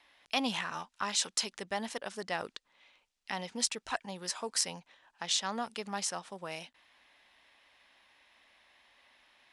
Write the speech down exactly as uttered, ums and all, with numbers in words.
Anyhow, I shall take the benefit of the doubt, and if Mister Putney was hoaxing, I shall not give myself away.